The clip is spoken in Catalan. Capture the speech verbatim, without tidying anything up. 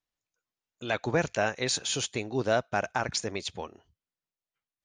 La coberta és sostinguda per arcs de mig punt.